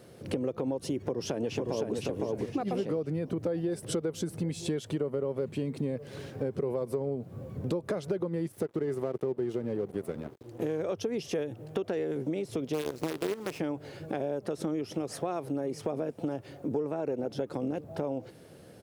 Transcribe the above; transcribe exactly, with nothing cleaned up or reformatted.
lokomocji i poruszania się po Augustowóz. I wygodnie tutaj jest, przede wszystkim ścieżki rowerowe pięknie prowadzą do każdego miejsca, które jest warte obejrzenia i odwiedzenia. E, oczywiście tutaj w miejscu, gdzie znajdujemy się, e, to są już no, sławne i sławetne bulwary nad rzeką Nettą.